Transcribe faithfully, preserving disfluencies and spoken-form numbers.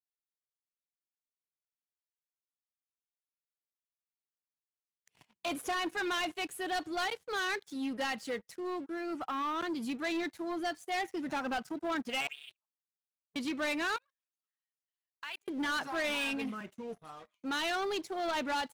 It's time for my Fix It Up Life Marked. You got your tool groove on. Did you bring your tools upstairs? Because we're talking about tool porn today. Did you bring them? I did not bring my tool pouch. My only tool I brought